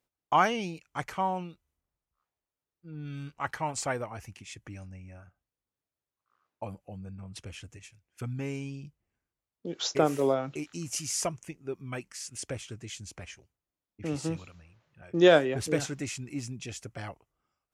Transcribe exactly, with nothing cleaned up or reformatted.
I I can't mm, I can't say that I think it should be on the uh, on on the non-special edition. For me, it's standalone. It, it is something that makes the special edition special. If you mm-hmm. see what I mean. You know, yeah, yeah. The special yeah. edition isn't just about